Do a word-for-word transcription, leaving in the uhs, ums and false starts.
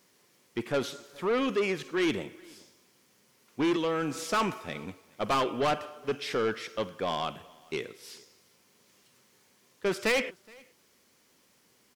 Because through these greetings, we learn something about what the church of God is. Because take